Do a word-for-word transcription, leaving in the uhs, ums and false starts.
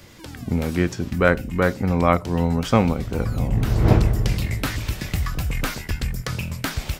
you know, get to back back in the locker room or something like that. Um,